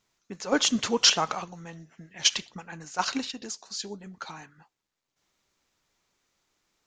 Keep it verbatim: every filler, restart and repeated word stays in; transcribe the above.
Mit solchen Totschlagargumenten erstickt man eine sachliche Diskussion im Keim.